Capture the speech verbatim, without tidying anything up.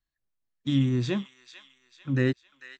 Y sí, de hecho.